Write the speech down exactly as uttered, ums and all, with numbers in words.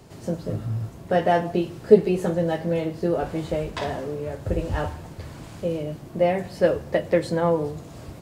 something. Mm-hmm. But that would be, could be something that communities do appreciate that we are putting out uh, there, so that there's no